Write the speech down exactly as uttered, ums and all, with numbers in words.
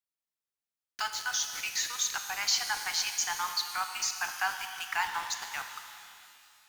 Tots dos sufixos apareixen afegits a noms propis per tal d'indicar noms de lloc.